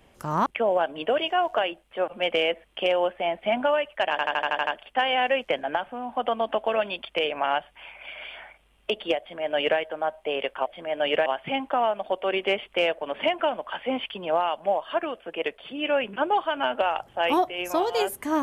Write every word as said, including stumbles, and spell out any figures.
か？今日は緑が丘いち丁目です。京王線仙川駅から北へ歩いてななふんほどのところに来ています。駅や地名の由来となっている地名の由来は千川のほとりでして、この千川の河川敷にはもう春を告げる黄色い菜の花が咲いています。そうですか。